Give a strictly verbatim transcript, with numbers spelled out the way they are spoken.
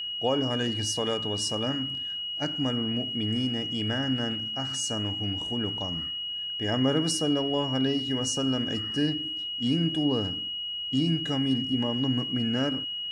قال عليه الصلاة والسلام akmalul mu'minine imanan ahsanuhum khuluqan. Peygamberimiz sallallahu aleyhi ve sellem aytdi, eng to'la, eng kamil imonli mu'minlar